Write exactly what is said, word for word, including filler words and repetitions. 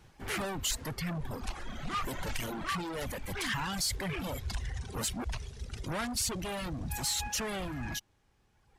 approached the temple, it became clear that the task ahead was once again the strange